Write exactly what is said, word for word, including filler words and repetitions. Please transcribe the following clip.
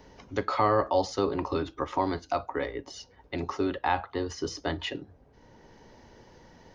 The car also includes performance upgrades include active suspension.